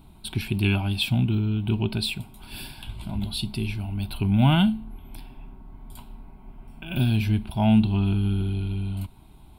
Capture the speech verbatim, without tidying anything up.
parce que je fais des variations de, de rotation. En densité, je vais en mettre moins. Euh, je vais prendre... Euh,